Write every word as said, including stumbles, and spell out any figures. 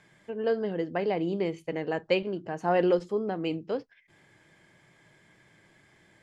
los mejores bailarines, tener la técnica, saber los fundamentos